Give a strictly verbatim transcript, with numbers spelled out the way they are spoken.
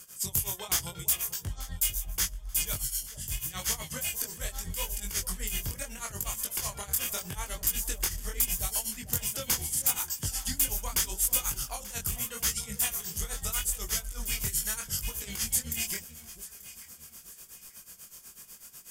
So for a while, homie. Yeah. Now I rep the red and gold and the green, but I'm not a Rastafari, cause I'm not a priest to be praised. I only praise the Most High. You know I go spot all that greenery in heaven. Dreadlocks, the rep the weed is not what they need to me.